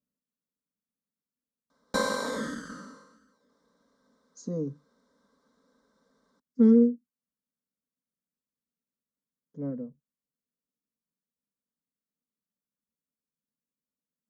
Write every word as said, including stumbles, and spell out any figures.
Sí. Mm, claro.